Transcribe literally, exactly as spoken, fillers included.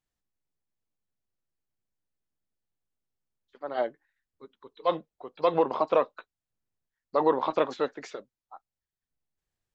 شوف انا حاجه، كنت كنت بج- كنت بجبر بخاطرك، بجبر بخاطرك وسيبك تكسب.